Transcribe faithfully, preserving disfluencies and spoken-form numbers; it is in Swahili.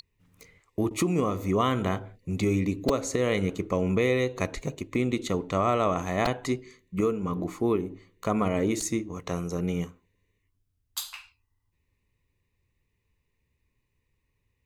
Uchumi wa viwanda ndio ilikuwa sera yenye kipaumbele katika kipindi cha utawala wa hayati John Magufuli kama rais wa Tanzania.